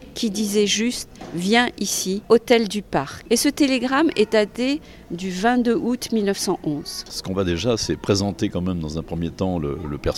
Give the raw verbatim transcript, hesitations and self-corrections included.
qui disait juste « Viens ici, hôtel du Parc ». Et ce télégramme est daté du vingt-deux août mille neuf cent onze. Ce qu'on va déjà, c'est présenter quand même dans un premier temps le, le personnage.